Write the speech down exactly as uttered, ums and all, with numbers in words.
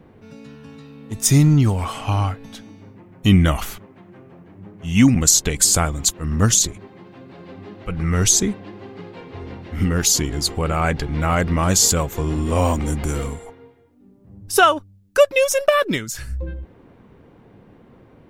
It's in your heart. Enough. You mistake silence for mercy. But mercy? Mercy is what I denied myself long ago. So, good news and bad news.